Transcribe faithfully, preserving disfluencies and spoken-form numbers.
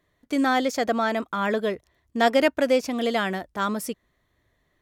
ത്തിനാല് ശതമാനം ആളുകൾ നഗരപ്രദേശങ്ങളിലാണ് താമസി